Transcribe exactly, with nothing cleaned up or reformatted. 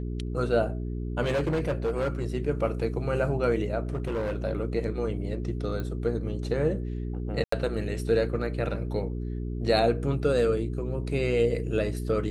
O sea, a mí lo que me encantó del juego al principio, aparte como de la jugabilidad, porque la verdad lo que es el movimiento y todo eso, pues es muy chévere, Ujú. era también la historia con la que arrancó. Ya al punto de hoy, como que la historia